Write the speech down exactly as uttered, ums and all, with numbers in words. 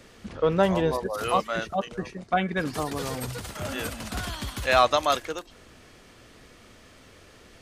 Önden girin siz. At dışı, at dışı. Ben girelim tamam hadi. E adam arkada.